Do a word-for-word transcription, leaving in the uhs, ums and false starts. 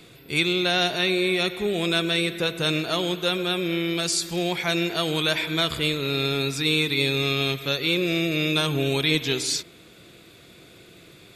إلا أن يكون ميتة أو دما مسفوحا أو لحم خنزير فإنه رجس